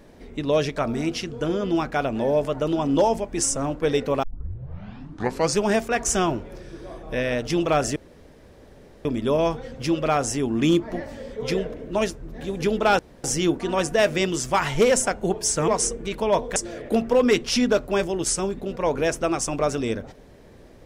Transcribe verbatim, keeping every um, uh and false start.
e, logicamente, dando uma cara nova, dando uma nova opção para o eleitorado, para fazer uma reflexão é, de um Brasil melhor, de um Brasil limpo, de um, nós, de um Brasil que nós devemos varrer essa corrupção e colocar comprometida com a evolução e com o progresso da nação brasileira.